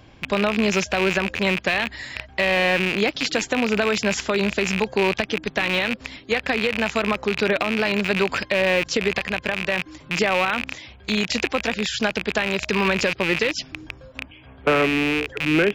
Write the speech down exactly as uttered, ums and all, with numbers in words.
ponownie zostały zamknięte. Jakiś czas temu zadałeś na swoim Facebooku takie pytanie, jaka jedna forma kultury online według Ciebie tak naprawdę działa i czy Ty potrafisz na to pytanie w tym momencie odpowiedzieć? Um, myślę,